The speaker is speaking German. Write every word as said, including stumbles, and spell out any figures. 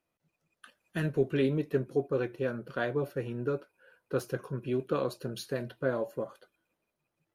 Ein Problem mit dem proprietären Treiber verhindert, dass der Computer aus dem Standby aufwacht.